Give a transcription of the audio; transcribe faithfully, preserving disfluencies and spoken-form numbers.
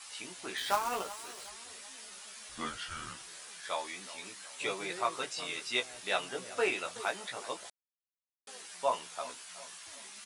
廷会杀了自己，但是邵云亭却为他和姐姐两人备了盘缠和放他们